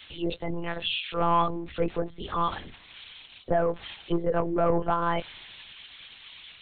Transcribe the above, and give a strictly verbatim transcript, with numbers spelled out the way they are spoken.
you're sending out a strong frequency on. So, is it a low vibe?